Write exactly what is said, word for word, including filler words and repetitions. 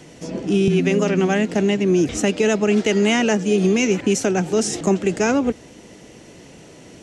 Y vengo a renovar el carnet de mi hija. Saqué hora por internet a las diez y media y son las doce. Complicado porque